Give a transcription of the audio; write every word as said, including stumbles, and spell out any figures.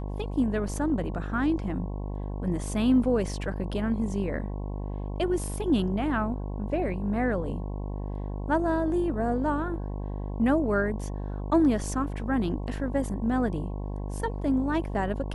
thinking there was somebody behind him, when the same voice struck again on his ear. It was singing now, very merrily. La la li ra la. No words, only a soft running, effervescent melody, something like that of a